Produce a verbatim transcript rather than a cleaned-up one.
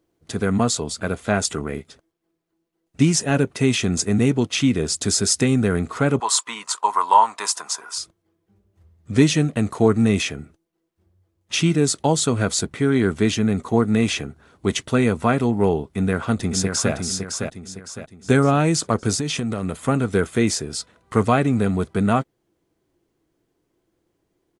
to their muscles at a faster rate. These adaptations enable cheetahs to sustain their incredible speeds over long distances. Vision and coordination. Cheetahs also have superior vision and coordination, which play a vital role in their hunting success. Their eyes are positioned on the front of their faces, providing them with binoculars